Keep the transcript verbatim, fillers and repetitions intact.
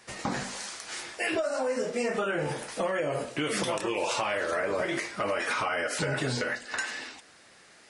And by the way, the peanut butter and Oreo. Do it from a little higher. I like I like high effect. Okay.